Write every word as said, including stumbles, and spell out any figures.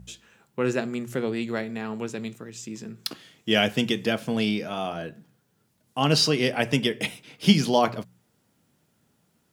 What does that mean for the league right now? And what does that mean for his season? Yeah, I think it definitely, uh, honestly, I think it, he's locked.